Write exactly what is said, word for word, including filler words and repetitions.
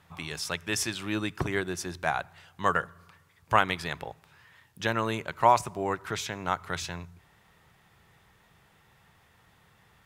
obvious. Like, this is really clear, this is bad. Murder, prime example. Generally, across the board, Christian, not Christian,